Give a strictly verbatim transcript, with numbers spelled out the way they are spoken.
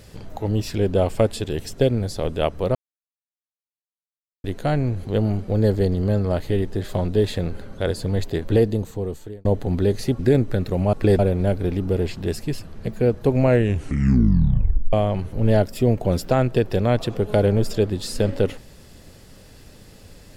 comisiile de afaceri externe sau de apărare americani. Avem un eveniment la Heritage Foundation care se numește Pleading for a Free and Open Black Sea, dând pentru o mare neagră liberă și deschisă. E că tocmai a unei acțiuni constante, tenace, pe care New Strategy Center